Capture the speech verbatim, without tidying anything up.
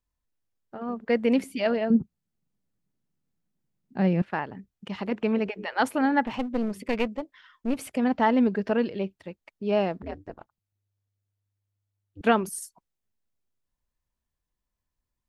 اه بجد نفسي قوي قوي. ايوه فعلا دي حاجات جميله جدا، اصلا انا بحب الموسيقى جدا، ونفسي كمان اتعلم الجيتار الالكتريك، يا بجد بقى. درامز.